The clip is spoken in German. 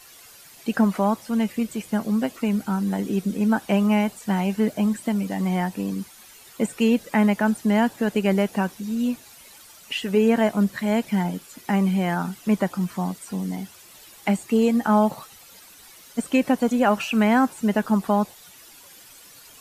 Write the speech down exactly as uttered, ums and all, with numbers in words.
Die Komfortzone fühlt sich sehr unbequem an, weil eben immer Enge, Zweifel, Ängste mit einhergehen. Es geht eine ganz merkwürdige Lethargie, Schwere und Trägheit einher mit der Komfortzone. Es gehen auch, es geht tatsächlich auch Schmerz mit der Komfortzone